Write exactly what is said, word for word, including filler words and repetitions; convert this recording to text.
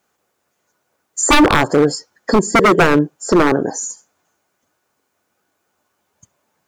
Some authors consider them synonymous.